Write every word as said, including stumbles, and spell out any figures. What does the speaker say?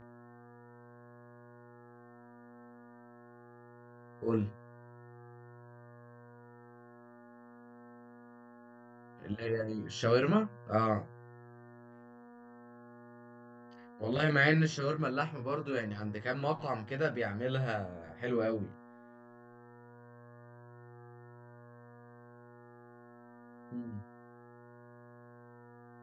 قُل لي. اللي هي إيه، الشاورما؟ آه. والله مع إن الشاورما اللحمة برضه يعني عند كام مطعم كده بيعملها حلوة أوي. إمم.